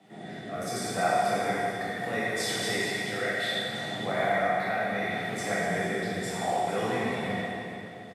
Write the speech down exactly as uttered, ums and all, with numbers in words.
Uh, it's just adapted to the complete strategic direction where our academy is going to move into this whole building here.